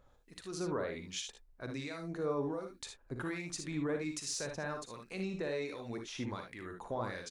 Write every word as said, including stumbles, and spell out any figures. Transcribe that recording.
It was arranged, and the young girl wrote, agreeing to be ready to set out on any day on which she might be required.